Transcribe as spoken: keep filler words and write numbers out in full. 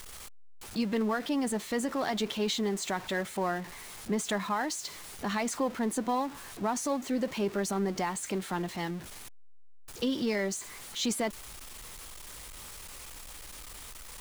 You've been working as a physical education instructor for Mister Harst, the high school principal, rustled through the papers on the desk in front of him. Eight years, she said.